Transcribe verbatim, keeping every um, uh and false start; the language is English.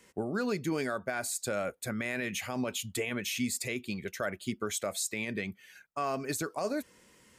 we're really doing our best to, to manage how much damage she's taking to try to keep her stuff standing. Um, is there other